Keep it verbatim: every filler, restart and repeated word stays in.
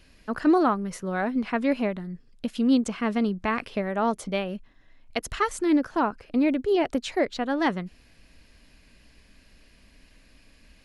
Now come along, Miss Laura, and have your hair done, if you mean to have any back hair at all today. It's past nine o'clock, and you're to be at the church at eleven.